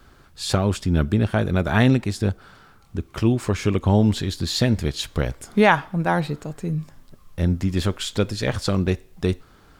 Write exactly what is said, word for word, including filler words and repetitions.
saus die naar binnen gaat. En uiteindelijk is de, de clue voor Sherlock Holmes is de sandwich spread. Ja, want daar zit dat in. En die is ook, dat is echt zo'n... De, de,